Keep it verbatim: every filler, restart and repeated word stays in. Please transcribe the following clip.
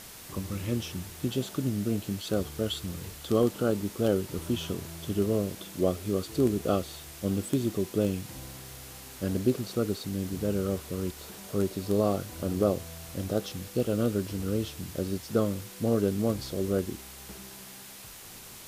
comprehension. He just couldn't bring himself personally to outright declare it official to the world while he was still with us on the physical plane. And the Beatles' legacy may be better off for it, for it is alive and well, and touching yet another generation as it's done more than once already.